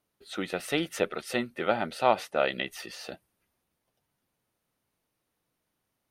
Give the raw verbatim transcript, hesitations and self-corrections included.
suisa seitse protsenti vähem saasteaineid sisse.